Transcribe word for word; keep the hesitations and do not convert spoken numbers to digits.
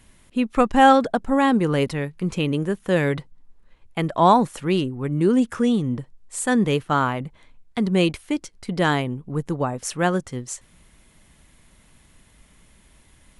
He propelled a perambulator containing the third, and all three were newly cleaned, Sunday-fied, and made fit to dine with the wife's relatives.